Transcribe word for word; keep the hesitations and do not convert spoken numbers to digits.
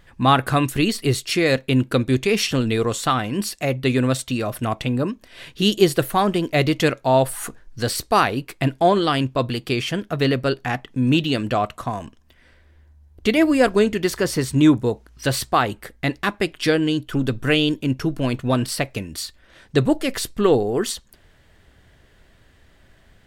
Mark Humphries is Chair in Computational Neuroscience at the University of Nottingham. He is the founding editor of The Spike, an online publication available at medium dot com. Today we are going to discuss his new book, The Spike, an epic journey through the brain in two point one seconds. The book explores